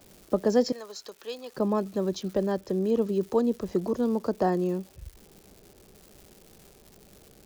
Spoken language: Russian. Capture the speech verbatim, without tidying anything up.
Показательное выступление командного чемпионата мира в Японии по фигурному катанию.